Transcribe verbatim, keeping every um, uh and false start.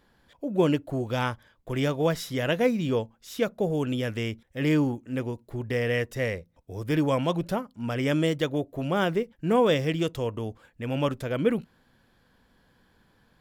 Ũguo nĩ kuga kũrĩa gwaciaraga irio cia kũhũnia thĩ rĩu nĩ gũkunderete. Ũhũthĩri wa maguta marĩa menjagwo kuma thĩ no weherio tondũ nĩmo marutaga mĩrukĩ